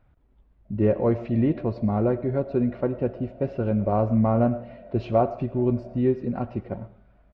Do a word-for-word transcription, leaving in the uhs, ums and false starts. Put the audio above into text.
Der Euphiletos-Maler gehört zu den qualitativ besseren Vasenmalern des Schwarzfigurenstils in Attika.